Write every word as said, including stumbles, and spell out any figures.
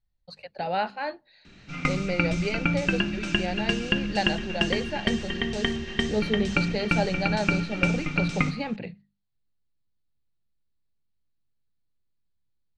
los que trabajan, el medio ambiente, los que vivían ahí, la naturaleza, entonces pues los únicos que salen ganando son los ricos, como siempre.